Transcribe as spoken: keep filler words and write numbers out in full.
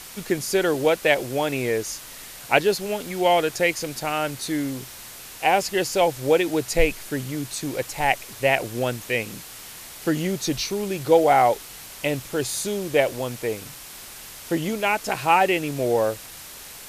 to consider what that one is, I just want you all to take some time to ask yourself what it would take for you to attack that one thing, for you to truly go out and pursue that one thing, for you not to hide anymore